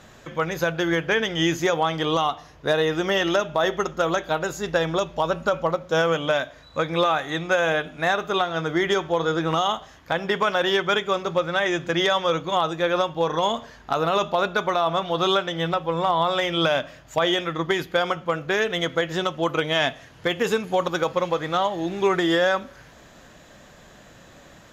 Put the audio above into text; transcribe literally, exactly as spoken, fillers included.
பண்ணி சர்டிஃபிகேட்டை நீங்கள் ஈஸியாக வாங்கிடலாம். வேறு எதுவுமே இல்லை, பயப்பட தேவையில்லை, கடைசி டைமில் பதட்டப்பட தேவையில்லை. ஓகேங்களா? இந்த நேரத்தில் நாங்கள் அந்த வீடியோ போடுறது எதுக்குன்னா, கண்டிப்பாக நிறைய பேருக்கு வந்து பார்த்திங்கன்னா இது தெரியாமல் இருக்கும், அதுக்காக தான் போடுறோம். அதனால் பதட்டப்படாமல் முதல்ல நீங்கள் என்ன பண்ணலாம், ஆன்லைனில் ஃபைவ் ஹண்ட்ரட் ருபீஸ் பேமெண்ட் பண்ணிட்டு நீங்கள் பெட்டிஷனை போட்டுருங்க. பெட்டிஷன் போட்டதுக்கப்புறம் பார்த்திங்கன்னா உங்களுடைய